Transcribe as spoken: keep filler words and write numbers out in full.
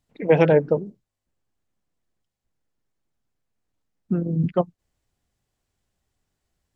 वैसा टाइप का। हम्म,